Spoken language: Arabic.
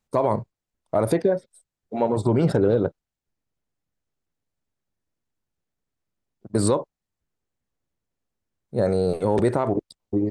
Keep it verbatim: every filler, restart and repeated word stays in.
طبعا. على فكره هم مظلومين، خلي بالك. بالظبط. يعني هو بيتعب.